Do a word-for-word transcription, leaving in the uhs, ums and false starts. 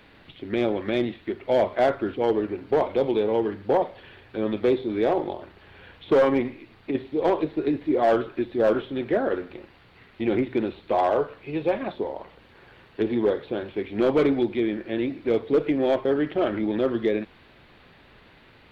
is to mail a manuscript off after it's already been bought. Doubleday had already bought, and on the basis of the outline. So I mean, it's the it's the, it's the artist it's the artist in the garret again. You know, he's going to starve his ass off if he writes science fiction. Nobody will give him any. They'll flip him off every time. He will never get any.